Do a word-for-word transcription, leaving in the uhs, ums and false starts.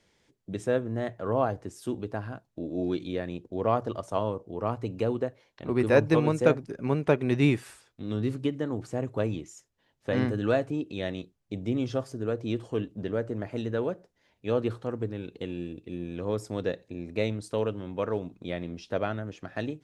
بسبب انها راعت السوق بتاعها و- ويعني وراعت الاسعار وراعت الجوده، يعني قيمه وبيتقدم مقابل سعر منتج منتج نضيف. نضيف جدا وبسعر كويس. فانت امم. دلوقتي يعني اديني شخص دلوقتي يدخل دلوقتي المحل دوت، يقعد يختار بين ال- ال- اللي هو اسمه ده الجاي مستورد من بره، يعني مش تبعنا مش محلي،